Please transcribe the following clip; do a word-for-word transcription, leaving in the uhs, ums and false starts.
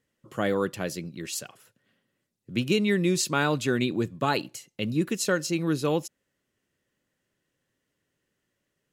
prioritizing yourself. Begin your new smile journey with Byte, and you could start seeing results